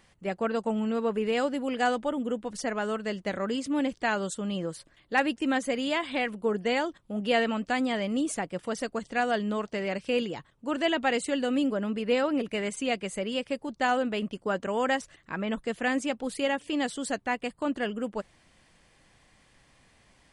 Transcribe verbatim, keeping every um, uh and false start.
de acuerdo con un nuevo video divulgado por un grupo observador del terrorismo en Estados Unidos. La víctima sería Herb Gurdell, un guía de montaña de Niza que fue secuestrado al norte de Argelia. Gurdell apareció el domingo en un video en el que decía que sería ejecutado en veinticuatro horas, a menos que Francia pusiera fin a sus ataques contra el grupo.